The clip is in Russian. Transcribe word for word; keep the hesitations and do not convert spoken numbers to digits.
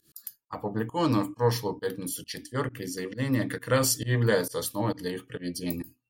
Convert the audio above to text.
Опубликованное в прошлую пятницу четверкой заявление как раз и является основой для их проведения.